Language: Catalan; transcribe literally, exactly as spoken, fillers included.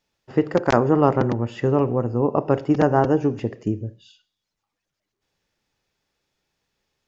Fet que causa la renovació del guardó a partir de dades objectives.